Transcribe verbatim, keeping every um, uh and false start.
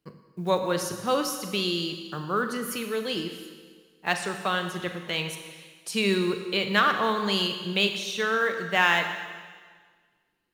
What was supposed to be emergency relief, ESSER funds and different things, to it not only make sure that